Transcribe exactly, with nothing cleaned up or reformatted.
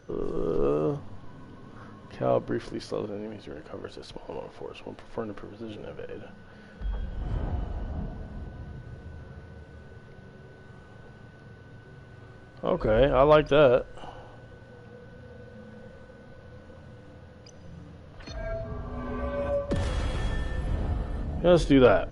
Uh, Cal briefly slows enemies and recovers a small amount of force when performing a precision evade. Okay, I like that. Let's do that.